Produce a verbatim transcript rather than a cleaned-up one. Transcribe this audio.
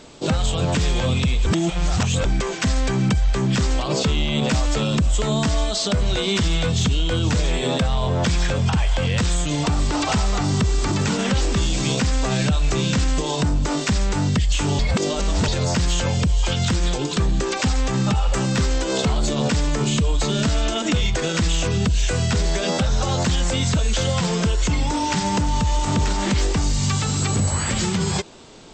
打算给我你大声，放弃了这座森林，只为了一颗爱耶稣。让你明白，让你懂，说话都像厮守，头痛。抓着不守着一棵树，不敢担保自己承受得住。